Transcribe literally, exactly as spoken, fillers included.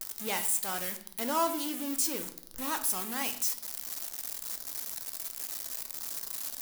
Yes, daughter, and all the evening too, perhaps all night.